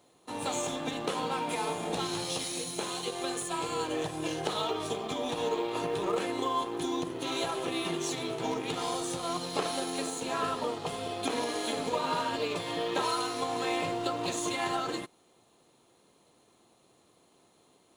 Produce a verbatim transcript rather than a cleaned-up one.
Fa subito la capacità di pensare al futuro, vorremmo tutti aprirci il curioso, perché siamo tutti uguali dal momento che si è